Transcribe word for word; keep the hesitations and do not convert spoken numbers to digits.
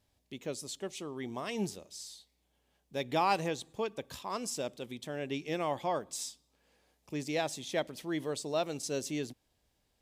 because the Scripture reminds us that God has put the concept of eternity in our hearts. Ecclesiastes chapter three, verse eleven says, He has